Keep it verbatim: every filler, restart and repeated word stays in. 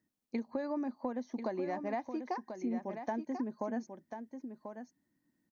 El juego mejora su calidad gráfica sin importantes mejoras